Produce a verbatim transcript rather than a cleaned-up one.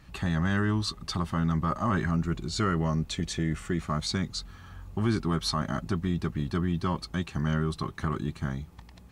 K M Aerials, telephone number oh eight hundred, oh one, two two three five six, or visit the website at w w w dot a k m aerials dot co dot u k.